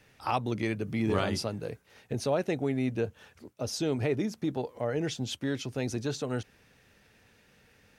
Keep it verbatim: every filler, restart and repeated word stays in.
obligated to be there right. on Sunday. And so I think we need to assume, hey, these people are interested in spiritual things. They just don't understand.